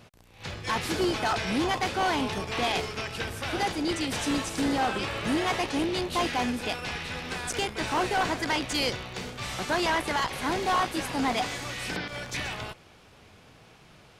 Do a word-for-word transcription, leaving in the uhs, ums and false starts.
アツビート新潟公演決定。くがつにじゅうしちにち金曜日、新潟県民会館にてチケット好評発売中。お問い合わせはサウンドアーティストまで。